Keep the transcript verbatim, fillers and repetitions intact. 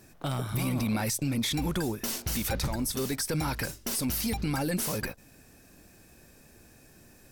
Aha. Wählen die meisten Menschen Odol, die vertrauenswürdigste Marke, zum vierten Mal in Folge.